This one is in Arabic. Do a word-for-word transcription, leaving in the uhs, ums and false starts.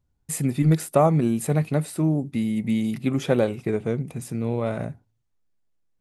تحس ان في ميكس طعم لسانك نفسه بي... بيجيله شلل كده، فاهم؟ تحس ان هو